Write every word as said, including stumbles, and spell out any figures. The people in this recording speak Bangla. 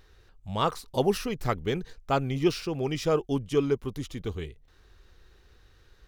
মার্কস অবশ্যই থাকবেন তাঁর নিজস্ব মনীষার ঔজ্জ্বল্যে প্রতিষ্ঠিত হয়ে